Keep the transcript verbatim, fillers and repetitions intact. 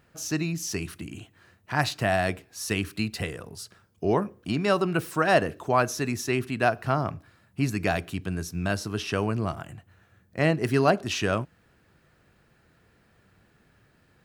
City Safety. Hashtag Safety Tales. Or email them to Fred at quad city safety dot com. He's the guy keeping this mess of a show in line. And if you like the show,